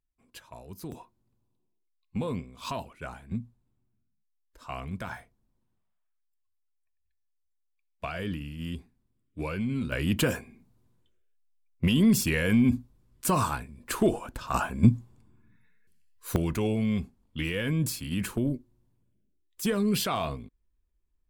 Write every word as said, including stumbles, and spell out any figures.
朝作，孟浩然，唐代。百里闻雷震，明弦赞绰弹。府中连旗出，江上